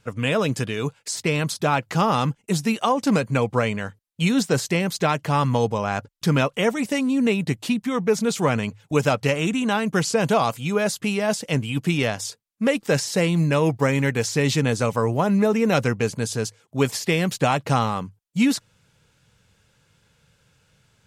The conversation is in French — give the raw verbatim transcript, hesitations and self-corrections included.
of mailing to do, Stamps dot com is the ultimate no-brainer. Use the Stamps dot com mobile app to mail everything you need to keep your business running with up to eighty-nine percent off U S P S and U P S. Make the same no-brainer decision as over one million other businesses with Stamps dot com. Use